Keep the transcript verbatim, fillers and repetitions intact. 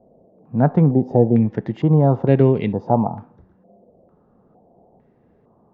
Nothing beats having Fettuccine Alfredo in the summer.